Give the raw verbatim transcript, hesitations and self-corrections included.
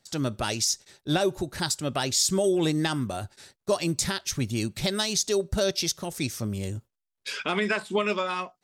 customer base, local customer base, small in number, got in touch with you, can they still purchase coffee from you? I mean, that's one of our